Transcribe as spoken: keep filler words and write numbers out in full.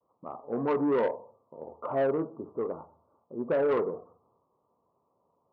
まあ、重りを変えるって人がいたようです。